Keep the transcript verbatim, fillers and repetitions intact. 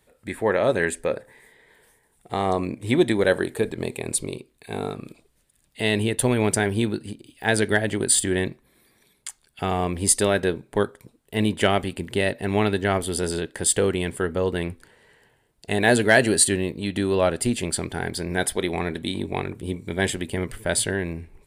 before to others, but um, he would do whatever he could to make ends meet. Um, and he had told me one time he was, he, as a graduate student, um, he still had to work any job he could get. And one of the jobs was as a custodian for a building. And as a graduate student, you do a lot of teaching sometimes. And that's what he wanted to be. He wanted, he eventually became a professor and